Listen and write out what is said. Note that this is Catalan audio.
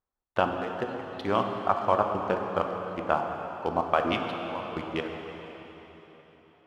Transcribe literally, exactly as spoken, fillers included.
També té funcions a fora del territori occità, com a París o Agullent.